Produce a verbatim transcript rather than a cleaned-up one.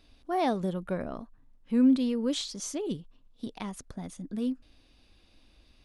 "Well, little girl, whom do you wish to see?" he asked pleasantly.